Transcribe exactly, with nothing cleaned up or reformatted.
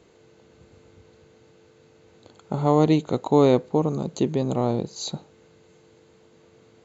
говори какое порно тебе нравится